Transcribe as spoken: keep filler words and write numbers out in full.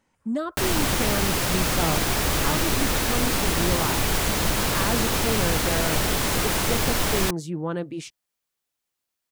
Not being fair with yourself, how did you come to realize as a trainer there are specific things you want to be